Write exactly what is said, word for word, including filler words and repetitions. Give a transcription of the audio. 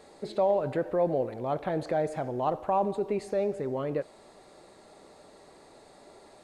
Install a drip row molding. A lot of times guys have a lot of problems with these things. They wind up